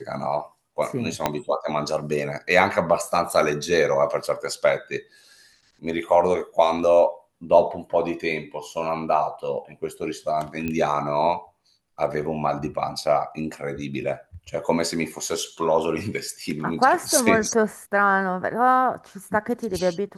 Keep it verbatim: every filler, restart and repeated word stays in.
no? Sì. Noi siamo abituati a mangiare bene e anche abbastanza leggero eh, per certi aspetti. Mi ricordo che quando dopo un po' di tempo sono andato in questo ristorante indiano avevo un mal di pancia incredibile, cioè come se mi fosse esploso l'intestino. Ma questo è molto strano, però ci sta che ti devi abituare